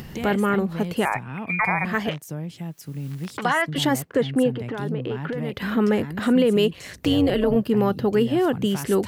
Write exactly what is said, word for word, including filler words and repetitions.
परमाणु हथियार रहा है। भारत प्रशासित कश्मीर के त्राल में एक ग्रेनेड हमले में तीन लोगों की मौत हो गई है और तीस लोग